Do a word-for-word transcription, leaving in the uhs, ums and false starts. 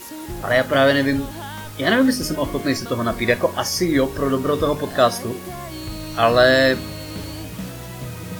Ale já právě nevím, já nevím, jestli jsem ochotný si toho napít, jako asi jo, pro dobro toho podcastu, ale